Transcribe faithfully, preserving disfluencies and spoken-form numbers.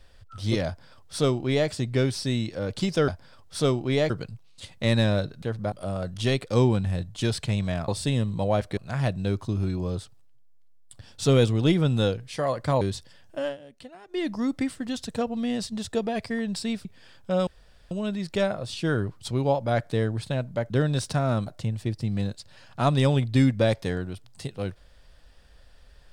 Yeah. So we actually go see uh, Keith Urban. So we actually, and uh, about uh, Jake Owen had just came out. I was seeing my wife go, I had no clue who he was. So as we're leaving the Charlotte College, uh, can I be a groupie for just a couple minutes and just go back here and see if uh, one of these guys? Sure. So we walk back there. We're standing back during this time, ten, fifteen minutes. I'm the only dude back there. Just t- like,